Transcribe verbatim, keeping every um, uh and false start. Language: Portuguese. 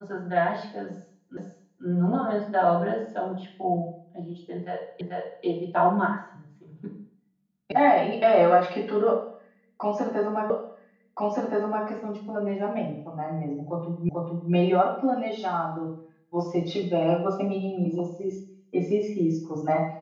mudanças drásticas, mas no momento da obra são, tipo, a gente tenta, tenta evitar ao máximo, assim. É, e- é, eu acho que tudo, com certeza, uma, com certeza uma questão de planejamento, né, mesmo. Quanto, quanto melhor planejado você tiver, você minimiza esses, esses riscos, né?